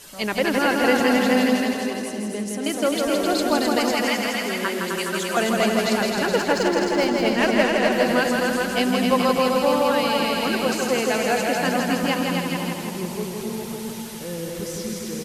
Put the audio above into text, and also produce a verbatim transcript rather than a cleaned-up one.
En apenas tres meses de doscientos cuarenta y seis habitantes, centenar de habitantes más en muy poco tiempo. Eh, bueno, pues eh, la verdad es que esta noticia